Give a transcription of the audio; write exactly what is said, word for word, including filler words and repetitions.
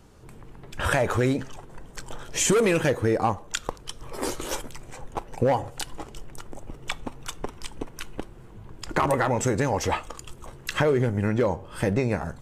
海葵，学名海葵啊！哇，嘎嘣嘎嘣脆，真好吃啊！还有一个名叫海丁眼儿。